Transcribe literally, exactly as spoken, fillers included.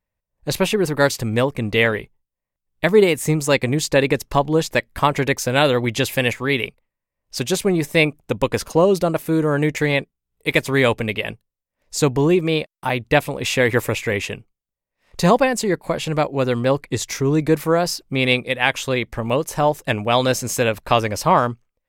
especially with regards to milk and dairy. Every day it seems like a new study gets published that contradicts another we just finished reading. So just when you think the book is closed on a food or a nutrient, it gets reopened again. So believe me, I definitely share your frustration. To help answer your question about whether milk is truly good for us, meaning it actually promotes health and wellness instead of causing us harm,